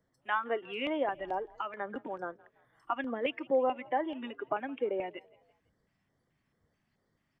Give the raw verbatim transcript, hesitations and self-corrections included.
நாங்கள் ஏழை ஆதலால் அவன் அங்கு போனான். அவன் மலைக்கு போகாவிட்டால் எங்களுக்கு பணம் கிடையாது.